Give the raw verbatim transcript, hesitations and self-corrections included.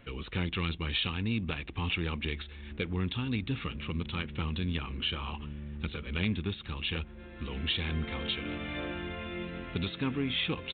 It was characterized by shiny, black pottery objects that were entirely different from the type found in Yangshao, and so they named this culture Longshan culture. The discovery shook